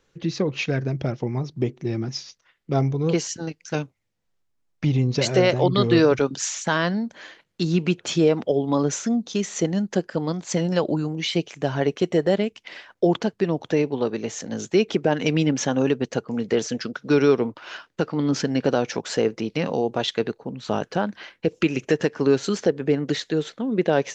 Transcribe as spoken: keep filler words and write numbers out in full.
ise o kişilerden performans bekleyemez. Ben bunu Kesinlikle. birinci İşte elden onu gördüm. diyorum. Sen iyi bir T M olmalısın ki senin takımın seninle uyumlu şekilde hareket ederek ortak bir noktayı bulabilirsiniz diye ki ben eminim sen öyle bir takım liderisin çünkü görüyorum takımının seni ne kadar çok sevdiğini o başka bir konu zaten. Hep birlikte takılıyorsunuz tabii beni dışlıyorsun ama bir dahaki